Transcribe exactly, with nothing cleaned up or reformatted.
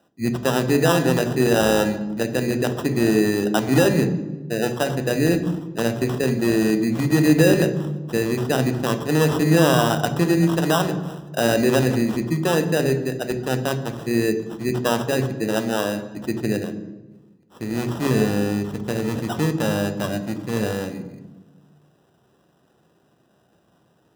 J'espère un peu dingue parce que euh, j'attends le verset de Abdullah, euh, un frère c'est-à-dire, euh, c'est celle de, de Didier Lebel. J'espère que c'est un très bon Seigneur à, à que de l'Infernal. Euh, mais voilà, j'ai, j'ai tout le temps été avec, avec Tintin parce que j'espère un frère et c'était vraiment exceptionnel. Et aussi, euh, c'est pas la vérité, t'as, t'as répété, euh,